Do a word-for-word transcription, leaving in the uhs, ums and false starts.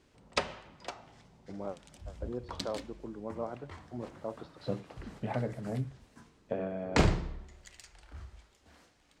وما قدرتش الشغف ده كله مرة واحدة وما بتعرفش تستقر. في حاجة كمان آه